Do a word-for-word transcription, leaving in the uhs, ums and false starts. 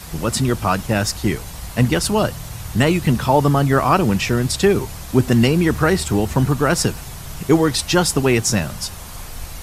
what's in your podcast queue. And guess what? Now you can call them on your auto insurance too with the Name Your Price tool from Progressive. It works just the way it sounds.